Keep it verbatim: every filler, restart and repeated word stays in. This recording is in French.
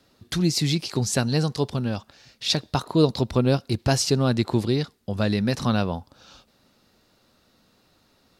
tous les sujets qui concernent les entrepreneurs. Chaque parcours d'entrepreneur est passionnant à découvrir, on va les mettre en avant.